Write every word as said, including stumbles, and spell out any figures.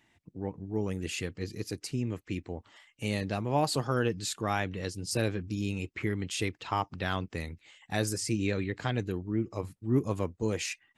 ro- ruling the ship. It's, it's a team of people. And um, I've also heard it described as, instead of it being a pyramid shaped top down thing, as the C E O, you're kind of the root of root of a bush